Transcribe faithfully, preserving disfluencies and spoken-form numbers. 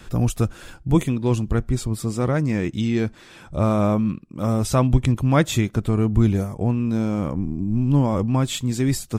Потому что букинг должен прописываться заранее, и э, э, сам букинг матчей, которые были, он, э, ну, матч не зависит от